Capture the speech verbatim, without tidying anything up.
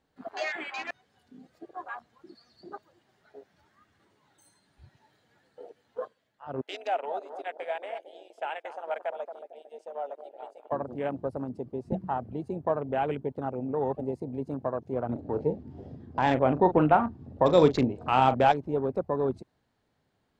ఆ రొటీన్ గా రోజు ఇచ్చినట్టుగానే ఈ శానిటేషన్ వర్కర్లకి క్లీన్ చేసే వాళ్ళకి బ్లీచింగ్ పౌడర్ తీయడం కోసం అని చెప్పేసి ఆ బ్లీచింగ్ పౌడర్ బ్యాగులు పెట్టిన రూమ్లో ఓపెన్ చేసి బ్లీచింగ్ పౌడర్ తీయడానికి పోతే ఆయనకు అనుకోకుండా పొగ వచ్చింది. ఆ బ్యాగ్ తీయబోతే పొగ వచ్చింది.